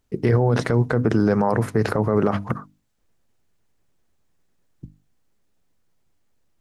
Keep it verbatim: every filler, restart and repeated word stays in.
ايه هو الكوكب اللي معروف بالكوكب الأحمر؟